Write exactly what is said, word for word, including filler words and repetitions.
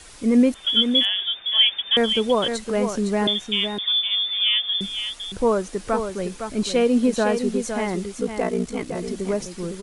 In the mid, in the mid of the watch, glancing round, paused abruptly, and shading his eyes with his hand, looked out intently to the westward.